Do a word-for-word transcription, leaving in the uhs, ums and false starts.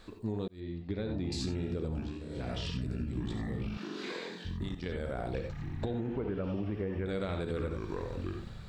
uno dei grandissimi della musica classica, del musical in generale, comunque della musica in generale.